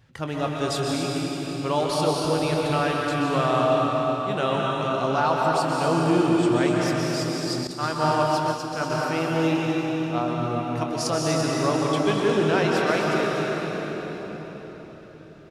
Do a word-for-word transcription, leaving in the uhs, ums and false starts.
coming up this week, but also plenty of time to, uh, you know, uh, allow for some no news, right? Some, some time off, spend some time with family, uh, a couple Sundays in a row, which have been really nice, right?